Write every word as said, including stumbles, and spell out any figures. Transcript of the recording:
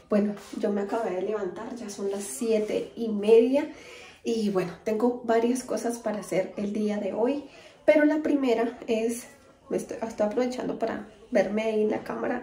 Bueno, yo me acabé de levantar, ya son las siete y media y bueno, tengo varias cosas para hacer el día de hoy, pero la primera es, me estoy, estoy aprovechando para verme ahí en la cámara